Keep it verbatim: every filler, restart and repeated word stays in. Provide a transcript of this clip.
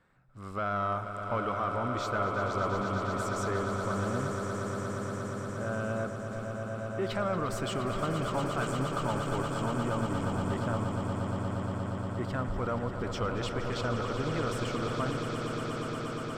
و حال و هوام بیشتر در زبان انگلیسی سیر میکنه. یکم هم راستش رو بخوایم میخوام از این کامفورت زون بیام بیرون، یکم یکم خودم رو به چالش بکشم، به خاطر اینکه راستش رو بخوایم